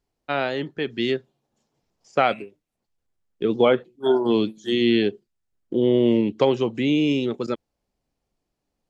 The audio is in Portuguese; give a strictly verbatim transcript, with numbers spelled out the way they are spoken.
a M P B, sabe? Eu gosto de um Tom Jobim, uma coisa